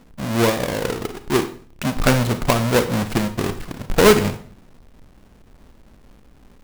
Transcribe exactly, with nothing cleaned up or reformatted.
Well, it depends upon what you think of reporting.